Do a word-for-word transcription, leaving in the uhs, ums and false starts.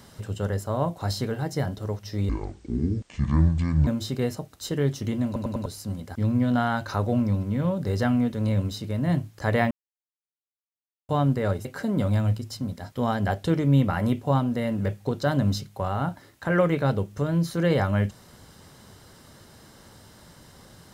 조절해서 과식을 하지 않도록 주의하고 기름진 음식의 섭취를 줄이는 건 좋습니다. 육류나 가공육류, 내장류 등의 음식에는 다량이 포함되어 있어 큰 영향을 끼칩니다. 또한 나트륨이 많이 포함된 맵고 짠 음식과 칼로리가 높은 술의 양을